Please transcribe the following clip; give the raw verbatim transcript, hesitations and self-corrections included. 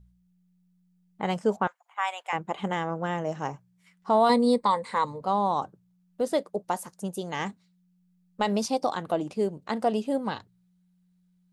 อันนั้นคือความท้าทายในการพัฒนามากๆเลยค่ะ เพราะว่านี่ตอนทำก็รู้สึกอุปสรรคจริงๆนะ มันไม่ใช่ตัวอัลกอริทึมอัลกอริทึมอ่ะ